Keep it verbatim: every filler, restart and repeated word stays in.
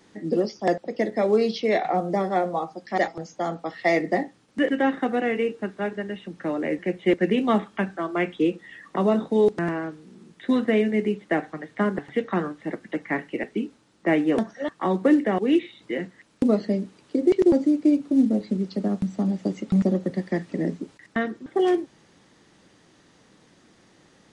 درسته فکر کوي چې همدغه موافقه د افغانستان په خیر ده؟ زه دا خبره ډېر په ځای نه شم کولای چې په دې موافقتنامه کې اول خو څو ځایونه دي چې د افغانستان د اساسي قانون سره په ټکر کې راځي، دا یو. او بل دا ویش وبخښئ کې دې راځي کې کوم برخې دي چې د افغانستان اساسي قانون سره په ټکر کې راځي؟ مثلا